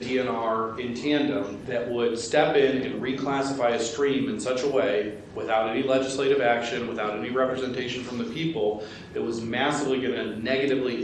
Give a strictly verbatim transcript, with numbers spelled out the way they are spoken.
D N R in tandem that would step in and reclassify a stream in such a way, without any legislative action, without any representation from the people, that was massively going to negatively